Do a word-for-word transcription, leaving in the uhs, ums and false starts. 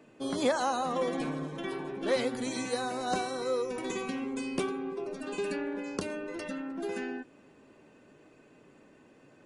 Alegria.